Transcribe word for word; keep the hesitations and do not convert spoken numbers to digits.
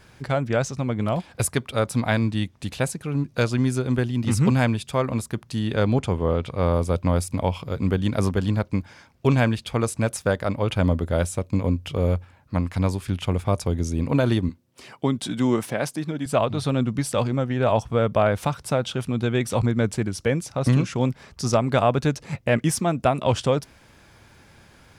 kann. Wie heißt das nochmal genau? Es gibt äh, zum einen die, die Classic-Remise in Berlin, die mhm. ist unheimlich toll. Und es gibt die äh, Motorworld äh, seit neuestem auch äh, in Berlin. Also Berlin hat ein unheimlich tolles Netzwerk an Oldtimer-Begeisterten und äh, man kann da so viele tolle Fahrzeuge sehen und erleben. Und du fährst nicht nur diese Autos, sondern du bist auch immer wieder auch bei, bei Fachzeitschriften unterwegs, auch mit Mercedes-Benz hast mhm. du schon zusammengearbeitet. Ähm, ist man dann auch stolz?